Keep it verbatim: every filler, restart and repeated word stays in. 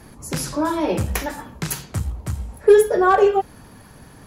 Subscribe. Who's the naughty one?